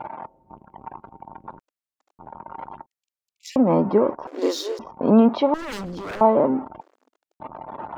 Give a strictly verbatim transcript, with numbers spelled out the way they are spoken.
Время идет, лежит, и ничего не делаем.